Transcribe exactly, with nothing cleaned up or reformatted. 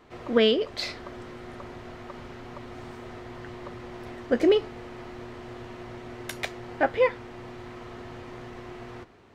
Wait. Look at me. Up here.